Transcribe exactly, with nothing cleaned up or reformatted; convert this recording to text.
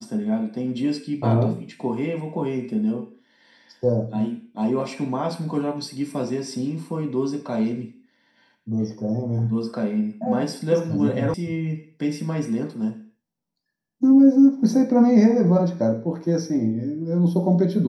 tá ligado? Tem dias que, bah, tô a fim de correr, vou correr, entendeu? Certo. Aí, aí eu acho que o máximo que eu já consegui fazer assim foi doze quilômetros. doze quilômetros, né? doze quilômetros. É, mas leva, era se pense mais lento, né? Não, mas isso aí pra mim é irrelevante, cara, porque assim, eu não sou competidor.